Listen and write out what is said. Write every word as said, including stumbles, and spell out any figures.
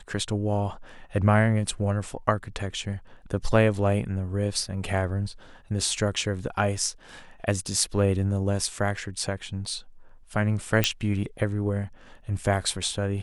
crystal wall, admiring its wonderful architecture, the play of light in the rifts and caverns, and the structure of the ice as displayed in the less fractured sections, finding fresh beauty everywhere and facts for study.